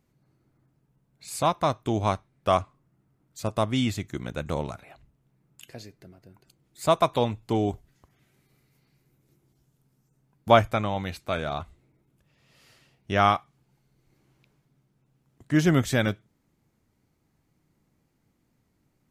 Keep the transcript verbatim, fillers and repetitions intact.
satatuhatta sataviisikymmentä dollaria. Käsittämätöntä. Sata tonttuu, vaihtanut omistajaa. Ja kysymyksiä nyt